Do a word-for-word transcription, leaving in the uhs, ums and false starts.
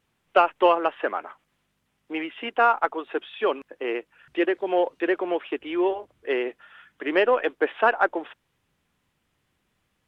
todas las semanas. Mi visita a Concepción eh, tiene como tiene como objetivo, eh, primero, empezar a conf-